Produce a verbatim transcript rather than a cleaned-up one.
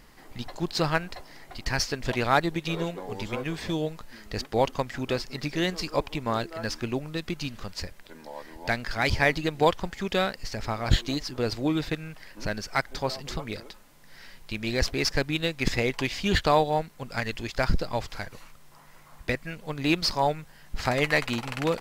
Liegt gut zur Hand, die Tasten für die Radiobedienung und die Menüführung des Bordcomputers integrieren sich optimal in das gelungene Bedienkonzept. Dank reichhaltigem Bordcomputer ist der Fahrer stets über das Wohlbefinden seines Actros informiert. Die Megaspace-Kabine gefällt durch viel Stauraum und eine durchdachte Aufteilung. Betten und Lebensraum fallen dagegen nur